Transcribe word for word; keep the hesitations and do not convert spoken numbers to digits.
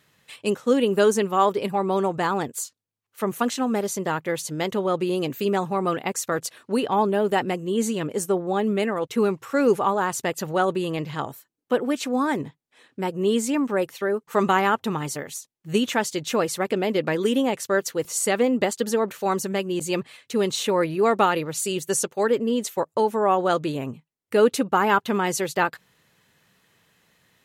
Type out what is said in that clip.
including those involved in hormonal balance. From functional medicine doctors to mental well-being and female hormone experts, we all know that magnesium is the one mineral to improve all aspects of well-being and health. But which one? Magnesium Breakthrough from Bioptimizers, the trusted choice recommended by leading experts with seven best-absorbed forms of magnesium to ensure your body receives the support it needs for overall well-being. Go to bioptimizers dot com.